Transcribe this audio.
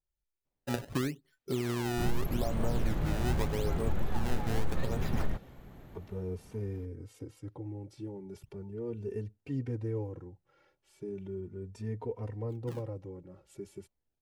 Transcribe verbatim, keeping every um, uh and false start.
Merci. Euh, la main de Dieu, bah, dans dans le quatre-vingt-six. Ben, c'est, c'est, c'est comme on dit en espagnol, El Pibe de Oro. C'est le, le Diego Armando Maradona. C'est, c'est